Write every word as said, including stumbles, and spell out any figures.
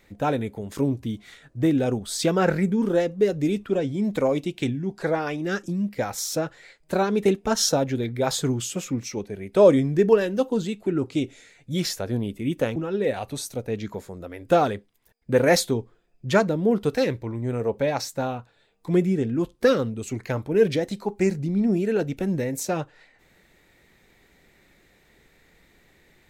nei confronti della Russia, ma ridurrebbe addirittura gli introiti che l'Ucraina incassa tramite il passaggio del gas russo sul suo territorio, indebolendo così quello che gli Stati Uniti ritengono un alleato strategico fondamentale. Del resto, già da molto tempo l'Unione Europea sta, come dire, lottando sul campo energetico per diminuire la dipendenza